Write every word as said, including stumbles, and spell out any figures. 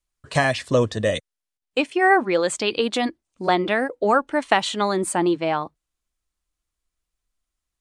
cash flow today. If you're a real estate agent, lender, or professional in Sunnyvale,